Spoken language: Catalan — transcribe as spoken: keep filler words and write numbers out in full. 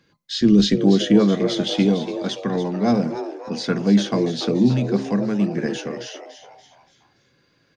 Si la situació de recessió és prolongada, els serveis solen ser l'única forma d'ingressos.